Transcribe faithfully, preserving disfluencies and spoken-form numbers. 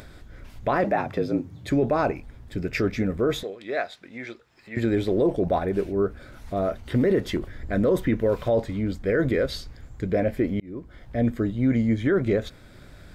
by baptism to a body, to the church universal, yes, but usually usually there's a local body that we're uh, committed to, and those people are called to use their gifts to benefit you, and for you to use your gifts